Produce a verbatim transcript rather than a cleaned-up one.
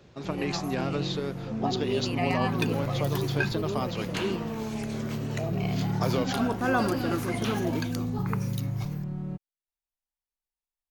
Anfang nächsten Jahres äh, unsere ersten Rollout mit dem neuen zweitausendvierzehner Fahrzeug. Also